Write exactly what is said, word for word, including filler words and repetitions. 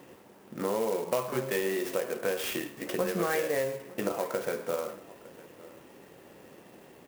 No, bak-kut-teh is like the best shit you can What's never mine get then? In the hawker center.